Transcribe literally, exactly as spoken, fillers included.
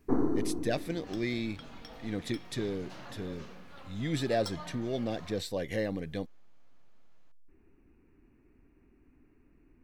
it's definitely, you know, to to to use it as a tool, not just like, hey, I'm going to dump